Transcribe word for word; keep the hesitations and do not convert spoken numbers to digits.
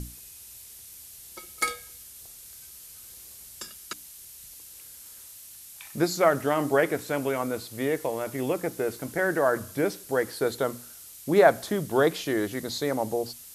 This is our drum brake assembly on this vehicle, and if you look at this, compared to our disc brake system, we have two brake shoes. You can see them on both